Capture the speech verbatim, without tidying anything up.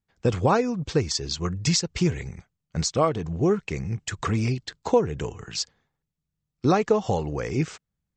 that wild places were disappearing and started working to create corridors. Like a hallway